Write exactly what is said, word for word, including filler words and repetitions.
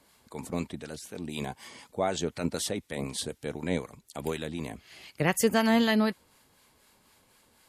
confronti della sterlina, quasi ottantasei pence per un euro. A voi la linea. Grazie Zanella. Noi